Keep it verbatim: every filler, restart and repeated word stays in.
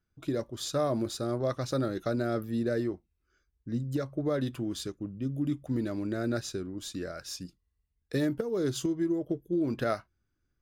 kira ku ssaawa musanvu akasana we kanaaviirayo lijja kuba lituuse ku diguli kumi na munaana Selusiyasi. Empewo esuubirwa okukunta